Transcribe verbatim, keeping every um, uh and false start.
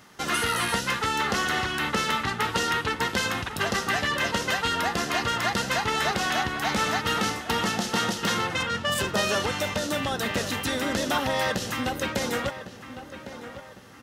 Sometimes I wake up in the morning, catch you tune in my head. Nothing can you